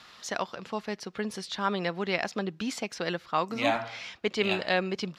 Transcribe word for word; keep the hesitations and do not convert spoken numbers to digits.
ist ja auch im Vorfeld zu Princess Charming, da wurde ja erstmal eine bisexuelle Frau gesucht, ja. mit dem, ja. äh, mit dem